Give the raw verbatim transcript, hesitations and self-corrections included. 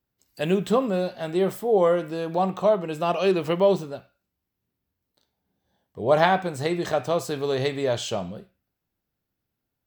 a new tumah, and therefore the one carbon is not oily for both of them. But what happens? Hevi chatosei v'lo hevi hashamai.